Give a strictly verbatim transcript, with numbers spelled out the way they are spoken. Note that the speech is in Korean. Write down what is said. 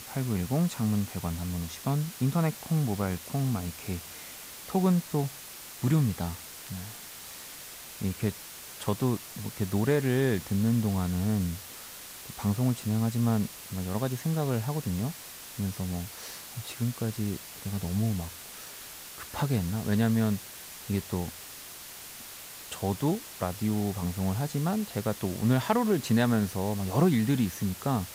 팔구일공, 장문 백 원, 단문 오십 원, 인터넷 콩, 모바일 콩, 마이케이, 톡은 또 무료입니다. 네. 이렇게 저도 이렇게 노래를 듣는 동안은 방송을 진행하지만 여러 가지 생각을 하거든요. 그래서 뭐 지금까지 내가 너무 막 급하게 했나? 왜냐면 이게 또 저도 라디오 방송을 하지만 제가 또 오늘 하루를 지내면서 막 여러 일들이 있으니까